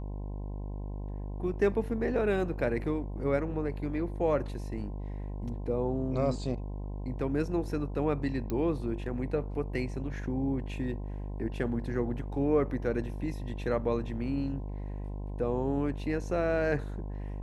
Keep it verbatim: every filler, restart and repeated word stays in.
Com o tempo eu fui melhorando, cara. É que eu, eu era um molequinho meio forte, assim. Então. Não, sim. Então, mesmo não sendo tão habilidoso, eu tinha muita potência no chute, eu tinha muito jogo de corpo, então era difícil de tirar a bola de mim. Então eu tinha essa.